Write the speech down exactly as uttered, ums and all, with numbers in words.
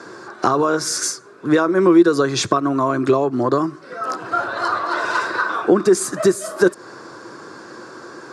Aber es, wir haben immer wieder solche Spannungen auch im Glauben, oder? Und das, das, das